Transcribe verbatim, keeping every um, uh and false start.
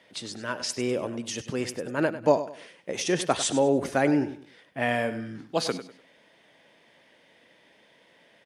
which is Nat Stay or needs replaced at the minute, but it's just a small thing. Um, Listen,